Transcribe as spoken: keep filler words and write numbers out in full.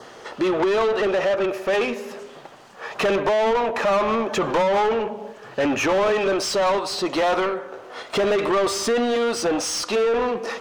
be willed into having faith? Can bone come to bone and join themselves together? Can they grow sinews and skin?